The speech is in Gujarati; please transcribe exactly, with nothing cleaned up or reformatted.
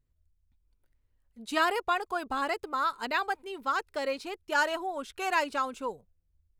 જ્યારે પણ કોઈ ભારતમાં અનામતની વાત કરે છે ત્યારે હું ઉશ્કેરાઈ જાઉં છું.